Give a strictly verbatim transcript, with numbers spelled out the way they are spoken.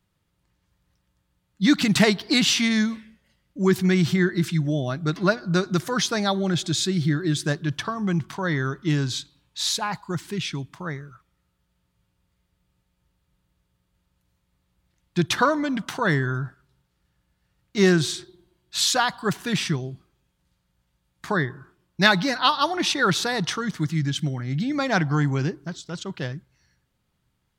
You can take issue with me here if you want, but let, the, the first thing I want us to see here is that determined prayer is sacrificial prayer. Determined prayer is sacrificial prayer. Now again, I, I want to share a sad truth with you this morning. Again, you may not agree with it. That's, that's okay.